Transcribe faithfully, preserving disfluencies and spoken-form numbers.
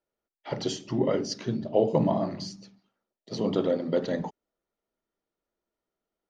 Hattest du als Kind auch immer Angst, dass unter deinem Bett ein